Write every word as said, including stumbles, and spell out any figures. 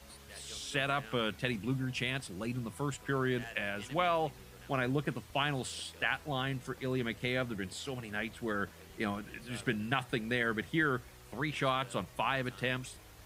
set up a Teddy Blueger chance late in the first period as well. When I look at the final stat line for Ilya Mikheyev, there have been so many nights where, you know, there's been nothing there. But here, three shots on five attempts,